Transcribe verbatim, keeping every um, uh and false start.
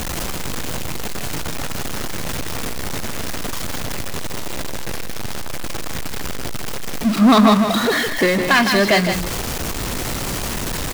对，大学感觉。